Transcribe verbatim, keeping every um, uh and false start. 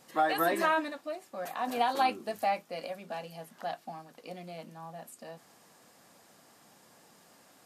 Right, There's right. a time and a place for it. I mean, Absolutely. I like the fact that everybody has a platform with the internet and all that stuff.